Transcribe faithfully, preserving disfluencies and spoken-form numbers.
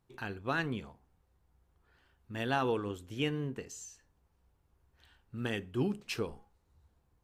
al baño. Me lavo los dientes. Me ducho.